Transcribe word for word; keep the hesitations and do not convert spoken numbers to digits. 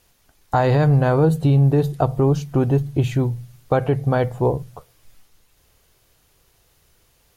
I have never seen this approach to this issue, but it might work.